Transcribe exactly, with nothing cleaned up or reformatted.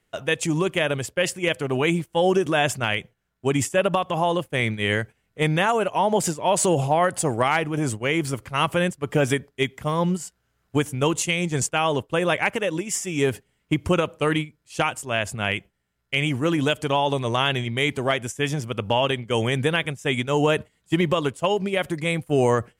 that you look at him, especially after the way he folded last night, what he said about the Hall of Fame there, and now it almost is also hard to ride with his waves of confidence because it it comes with no change in style of play. Like, I could at least see if he put up thirty shots last night and he really left it all on the line and he made the right decisions, but the ball didn't go in. Then I can say, you know what? Jimmy Butler told me after game four